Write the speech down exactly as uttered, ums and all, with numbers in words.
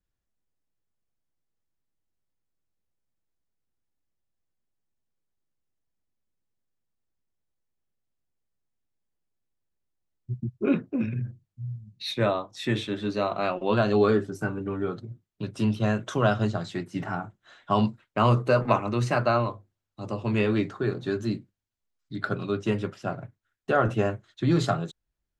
是啊，确实是这样。哎呀，我感觉我也是三分钟热度。那今天突然很想学吉他，然后然后在网上都下单了，然后到后面又给退了，觉得自己也可能都坚持不下来。第二天就又想着。